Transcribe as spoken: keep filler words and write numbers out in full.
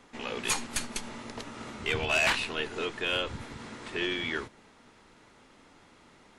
loaded. It will actually hook up to your